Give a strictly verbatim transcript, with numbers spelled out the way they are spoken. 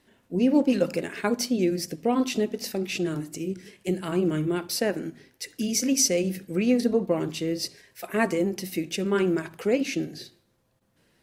We will be looking at how to use the branch snippets functionality in iMindMap seven to easily save reusable branches for add-in to future mind map creations.